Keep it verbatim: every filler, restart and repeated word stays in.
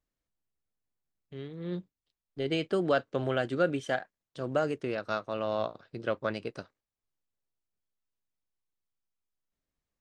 Hmm, jadi itu buat pemula juga bisa coba gitu ya Kak, kalau hidroponik itu?